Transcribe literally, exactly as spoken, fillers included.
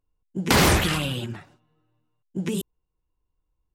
This game. The